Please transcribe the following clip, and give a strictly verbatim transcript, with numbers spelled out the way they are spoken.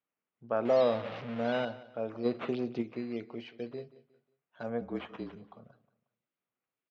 بلا نه قضیه چیز دیگه یه، گوش بدین همه گوش گیر میکنن.